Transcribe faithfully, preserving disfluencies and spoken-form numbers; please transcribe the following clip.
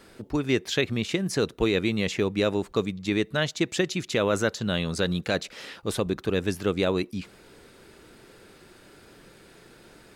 W upływie trzech miesięcy od pojawienia się objawów COVID dziewiętnaście przeciwciała zaczynają zanikać. Osoby, które wyzdrowiały ich